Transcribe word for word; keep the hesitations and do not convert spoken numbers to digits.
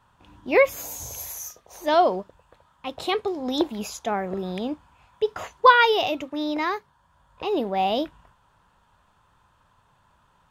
You're so... I can't believe you, Starline. Be quiet, Edwina. Anyway...